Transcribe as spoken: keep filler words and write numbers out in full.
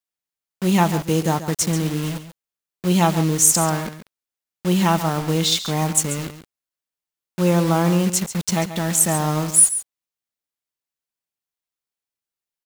We have a big opportunity. We have a new start. We have our wish granted. We are learning to protect ourselves.